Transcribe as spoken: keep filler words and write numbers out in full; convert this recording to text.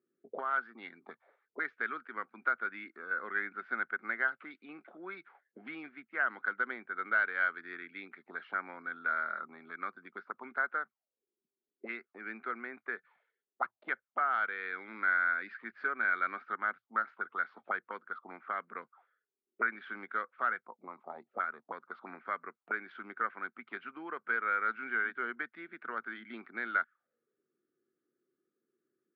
quasi niente. Questa è l'ultima puntata di eh, Organizzazione per Negati, in cui vi invitiamo caldamente ad andare a vedere i link che lasciamo nella, nelle note di questa puntata e eventualmente acchiappare una iscrizione alla nostra masterclass Fai podcast come un fabbro, prendi sul micro, fare, non fai, fare podcast come un fabbro, prendi sul microfono e picchia giù duro per raggiungere i tuoi obiettivi. Trovate i link nella